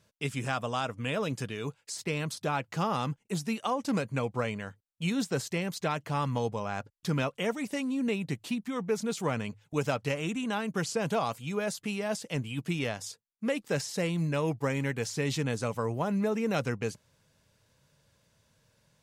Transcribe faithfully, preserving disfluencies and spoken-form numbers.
If you have a lot of mailing to do, Stamps dot com is the ultimate no-brainer. Use the Stamps dot com mobile app to mail everything you need to keep your business running with up to eighty-nine percent off U S P S and U P S. Make the same no-brainer decision as over one million other businesses.